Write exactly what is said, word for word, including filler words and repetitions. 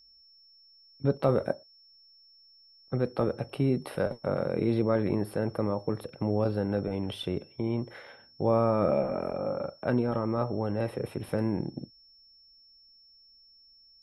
بالطبع. بالطبع أكيد، فيجب على الإنسان كما قلت الموازنة بين الشيئين، وأن يرى ما هو نافع في الفن.